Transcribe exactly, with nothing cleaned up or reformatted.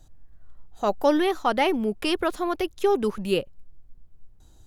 সকলোৱে সদায় মোকেই প্ৰথমতে কিয় দোষ দিয়ে?